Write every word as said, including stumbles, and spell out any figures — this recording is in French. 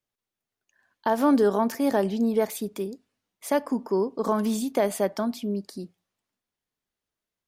Avant de rentrer à l'université, Sakuko rend visite à sa tante Miki.